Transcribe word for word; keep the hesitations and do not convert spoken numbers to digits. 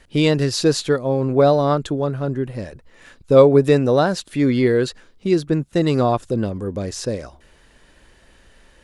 He and his sister own well on to one hundred head, though within the last few years he has been thinning off the number by sale.